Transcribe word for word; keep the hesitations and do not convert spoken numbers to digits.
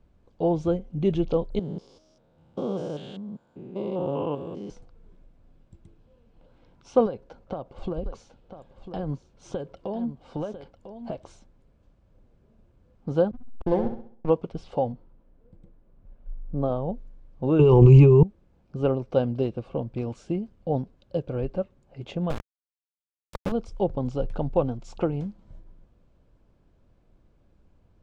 of the digital image. Select Tab Flex and set on Flag Hex. Then close Properties form. Now we will view the real-time data from P L C on operator H M I. Let's open the component screen.